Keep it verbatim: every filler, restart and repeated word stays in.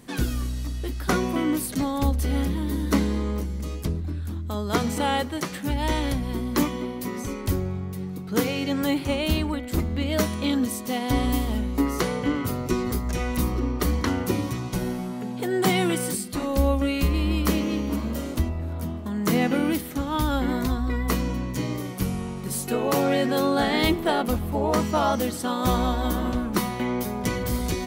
We come from a small town alongside the tracks. We played in the hay which were built in the stacks. And there is a story on every farm, the story the length of our forefathers' arms.